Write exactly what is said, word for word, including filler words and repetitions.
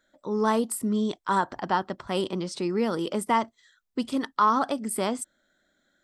lights me up about the play industry really is that we can all exist